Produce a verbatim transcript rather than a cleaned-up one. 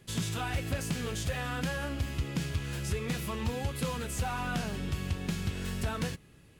Zwischen Streitwesten und Sternen, sing mir von Mut ohne Zahlen, damit